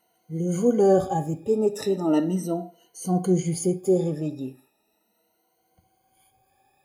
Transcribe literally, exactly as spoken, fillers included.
Le voleur avait pénétré dans la maison sans que j'eusse été réveillée.